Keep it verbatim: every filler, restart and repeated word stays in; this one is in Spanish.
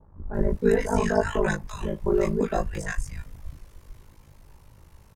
parecidos a un ratón de colombización.